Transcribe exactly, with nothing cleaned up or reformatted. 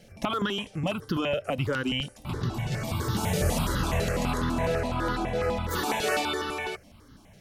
தலைமை மருத்துவ அதிகாரி.